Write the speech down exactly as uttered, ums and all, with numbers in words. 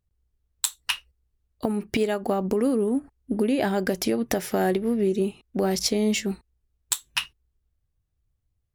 Omupiira gwa bururu guri ahagati y'obutafaari bubiri bwa kyenju.